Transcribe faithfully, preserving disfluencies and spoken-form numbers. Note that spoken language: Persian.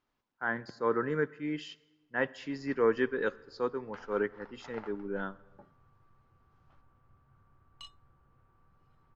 پنج سال و نیم پیش نه چیزی راجع به اقتصاد مشارکتی شنیده بودم